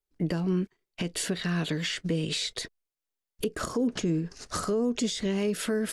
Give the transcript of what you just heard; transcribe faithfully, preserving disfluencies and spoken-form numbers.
dan het verradersbeest. Ik groet u, grote schrijver